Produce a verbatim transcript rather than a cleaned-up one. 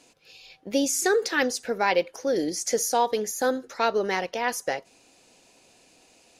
These sometimes provided clues to solving some problematic aspect